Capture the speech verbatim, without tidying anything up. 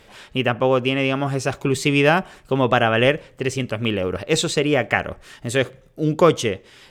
Ni tampoco tiene, digamos, esa exclusividad como para valer trescientos mil euros. Eso sería caro. Entonces, un coche